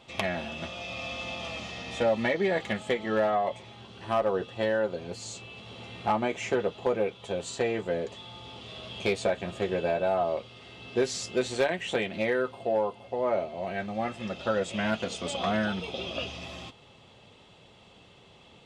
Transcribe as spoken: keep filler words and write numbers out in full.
ten. So maybe I can figure out how to repair this. I'll make sure to put it to save it in case I can figure that out. This this is actually an air core coil, and the one from the Curtis Mathes was iron core.